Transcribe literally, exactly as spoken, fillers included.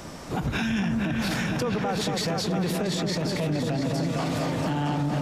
Talk about success. I mean, the first success came at Benetton. Um,